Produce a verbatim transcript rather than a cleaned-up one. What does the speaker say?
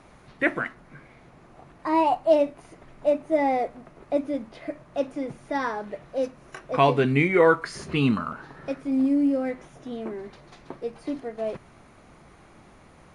different? Uh, it's it's a it's a it's a sub. It's, it's called a, the New York Steamer. It's a New York Steamer. It's super great.